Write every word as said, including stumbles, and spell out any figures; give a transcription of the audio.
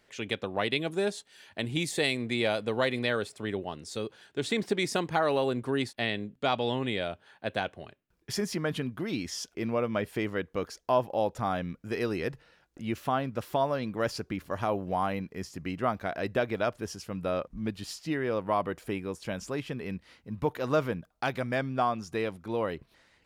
actually get the writing of this, and he's saying the uh, the writing there is three to one. So there seems to be some parallel in Greece and Babylonia at that point. Since you mentioned Greece, in one of my favorite books of all time, The Iliad, you find the following recipe for how wine is to be drunk. I, I dug it up. This is from the magisterial Robert Fagel's translation in, in Book eleven, Agamemnon's Day of Glory.